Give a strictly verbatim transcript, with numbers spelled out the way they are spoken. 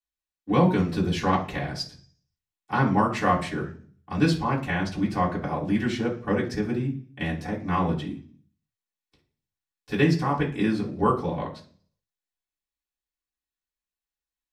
Welcome to the Shropcast. I'm Mark Shropshire. On this podcast, we talk about leadership, productivity, and technology. Today's topic is work logs.